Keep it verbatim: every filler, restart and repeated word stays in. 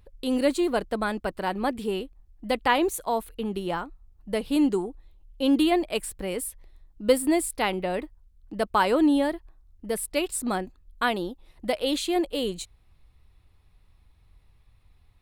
इंग्रजी वर्तमानपत्रांमध्ये the times of India, the Hindu, Indian express, business standard, the pioneer, the statesman आणि the Asian age.